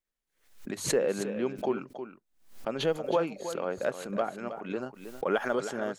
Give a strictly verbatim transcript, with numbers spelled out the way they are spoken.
للسائل اليوم كله. فانا شايفه كويس لو هيتقسم بقى علينا كلنا، ولا احنا بس